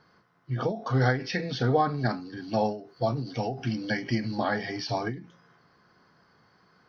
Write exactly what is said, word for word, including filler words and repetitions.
如果佢喺清水灣銀聯路搵唔到便利店買汽水